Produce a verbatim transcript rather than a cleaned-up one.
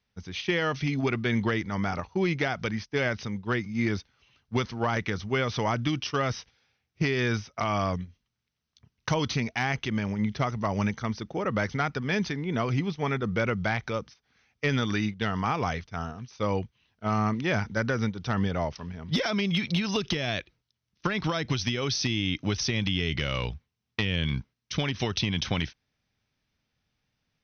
As a sheriff, he would have been great no matter who he got, but he still had some great years with Reich as well. So I do trust his um, coaching acumen when you talk about when it comes to quarterbacks. Not to mention, you know, he was one of the better backups in the league during my lifetime. So, um, yeah, that doesn't deter me at all from him. Yeah, I mean, you, you look at Frank Reich was the O C with San Diego in twenty fourteen and twenty fifteen.